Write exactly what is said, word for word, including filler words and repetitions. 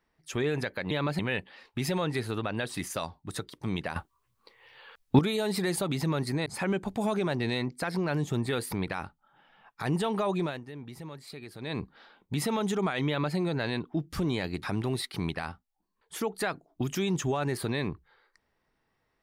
조혜은 작가님이 아마 님을 미세먼지에서도 만날 수 있어 무척 기쁩니다. 우리 현실에서 미세먼지는 삶을 퍽퍽하게 만드는 짜증나는 존재였습니다. 안정감 오게 만든 미세먼지 책에서는 미세먼지로 말미암아 생겨나는 우픈 이야기 감동시킵니다. 수록작 우주인 조안에서는